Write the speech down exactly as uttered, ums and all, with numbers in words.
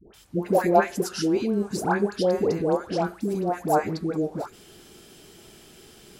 Im Vergleich zu Schweden müssen Angestellte in Deutschland viel mehr Zeit im Büro verbringen.